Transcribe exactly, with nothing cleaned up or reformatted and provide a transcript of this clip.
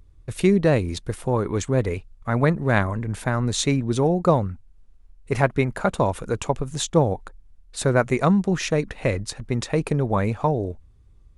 A few days before it was ready, I went round and found the seed was all gone. It had been cut off at the top of the stalk, so that the umbel-shaped heads had been taken away whole.